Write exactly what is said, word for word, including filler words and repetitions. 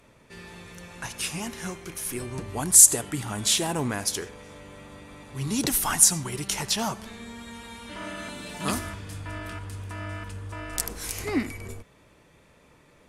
I can't help but feel we're one step behind Shadow Master. We need to find some way to catch up. Huh? Hmm.